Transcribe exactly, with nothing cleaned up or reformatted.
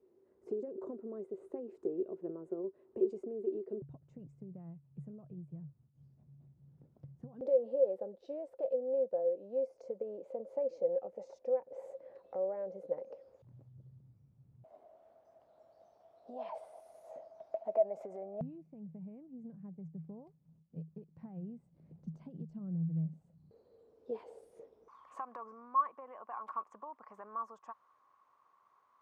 So you don't compromise the safety of the muzzle, but it just means that you can pop treats through there. It's a lot easier. So what I'm doing here is I'm just getting Nubo used to the sensation of the straps around his neck. Yes! Again, this is a new thing for him. He's not had this before. It, it pays to take your time over this. Yes. Some dogs might be a little bit uncomfortable because their muzzle's trapped.